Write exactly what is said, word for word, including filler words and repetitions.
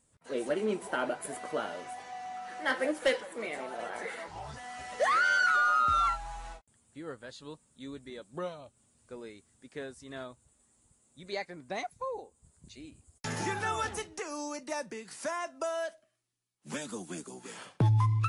Wait, what do you mean Starbucks is closed? Nothing fits me anymore. If you were a vegetable, you would be a broccoli. Because, you know, you be acting a damn fool. Gee. You know what to do with that big fat butt. Wiggle, wiggle, wiggle.